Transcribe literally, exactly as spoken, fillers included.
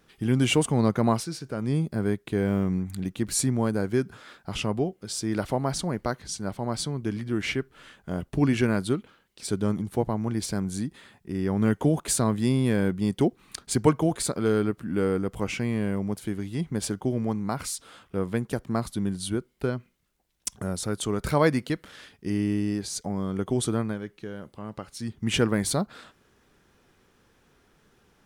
Et l'une des choses qu'on a commencé cette année avec euh, l'équipe ici, moi et David Archambault, c'est la formation Impact. C'est la formation de leadership euh, pour les jeunes adultes qui se donne une fois par mois les samedis. Et on a un cours qui s'en vient euh, bientôt. C'est pas le cours qui le, le, le, le prochain euh, au mois de février, mais c'est le cours au mois de mars, le vingt-quatre mars deux mille dix-huit. Euh, ça va être sur le travail d'équipe. Et on, le cours se donne avec, euh, en première partie, Michel Vincent.